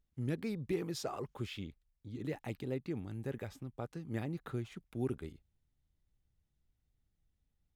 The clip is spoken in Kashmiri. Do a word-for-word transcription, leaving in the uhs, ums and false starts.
مےٚ گٔیۍ بے مثال خوشی ییٚلہ اکہ لٹہ مندر گژھنہٕ پتہٕ میانہ خٲہشہ پورٕ گٔیہ۔